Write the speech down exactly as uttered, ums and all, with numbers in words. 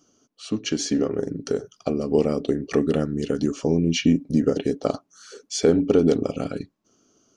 Successivamente ha lavorato in programmi radiofonici di varietà, sempre della Rai.